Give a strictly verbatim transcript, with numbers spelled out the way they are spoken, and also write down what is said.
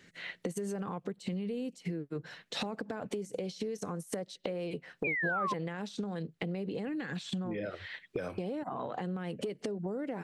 This is an opportunity to talk about these issues on such a large and national and, and maybe international yeah, yeah. scale, and like get the word out